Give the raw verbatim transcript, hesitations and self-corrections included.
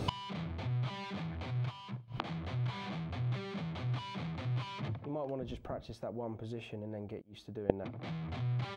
You might want to just practice that one position and then get used to doing that.